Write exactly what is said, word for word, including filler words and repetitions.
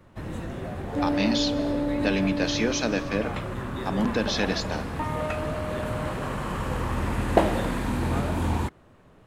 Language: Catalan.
A més, la limitació s'ha de fer amb un tercer estat.